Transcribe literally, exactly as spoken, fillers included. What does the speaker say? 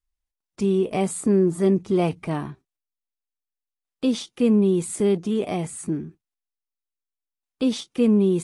Die Essen sind lecker. Ich genieße die Essen. Ich genieße